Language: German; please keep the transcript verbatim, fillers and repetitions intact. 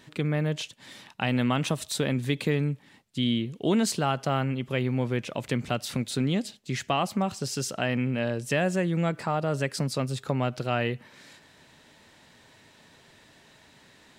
gemanagt, eine Mannschaft zu entwickeln, die ohne Zlatan Ibrahimovic auf dem Platz funktioniert, die Spaß macht. Es ist ein äh, sehr, sehr junger Kader, sechsundzwanzig Komma drei